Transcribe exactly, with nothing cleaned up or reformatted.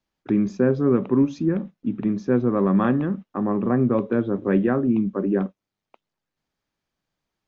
Princesa de Prússia i princesa d'Alemanya amb el rang d'altesa reial i imperial.